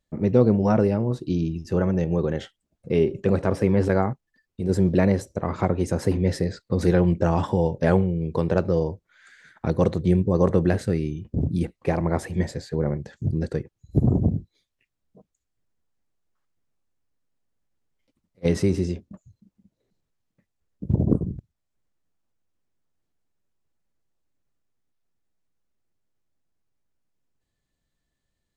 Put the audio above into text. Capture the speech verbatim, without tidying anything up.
me tengo que mudar, digamos, y seguramente me muevo con ella. Eh, tengo que estar seis meses acá, y entonces mi plan es trabajar quizás seis meses, conseguir algún trabajo, eh, algún contrato a corto tiempo, a corto plazo, y, y quedarme acá seis meses, seguramente, donde estoy. Eh, sí, sí, sí.